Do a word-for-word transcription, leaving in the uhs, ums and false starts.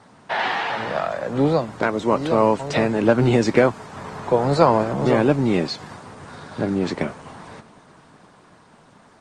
douze ans. That was what, twelve, ten, eleven years ago? onze ans, ouais. onze yeah, ans. eleven years. eleven years ago.